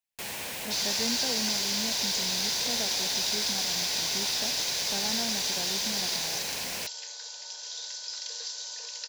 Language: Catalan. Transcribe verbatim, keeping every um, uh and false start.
Representa una línia continuista del classicisme renaixentista davant el naturalisme de Canals.